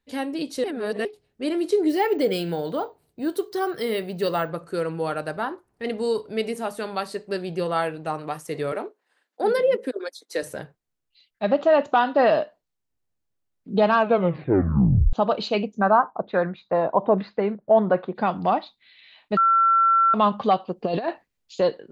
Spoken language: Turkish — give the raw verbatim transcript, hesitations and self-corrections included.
kendi içeriğimi öderek benim için güzel bir deneyim oldu. YouTube'dan e, videolar bakıyorum bu arada ben. Hani bu meditasyon başlıklı videolardan bahsediyorum. Onları yapıyorum açıkçası. Evet evet ben de genelde sabah işe gitmeden atıyorum işte otobüsteyim on dakikam var. Ve hemen kulaklıkları işte